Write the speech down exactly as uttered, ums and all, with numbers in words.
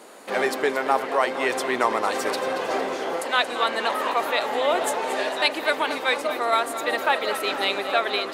And it's been another great year to be nominated. Tonight we won the Not-for-Profit Award. Thank you for everyone who voted for us. It's been a fabulous evening. We've thoroughly enjoyed it.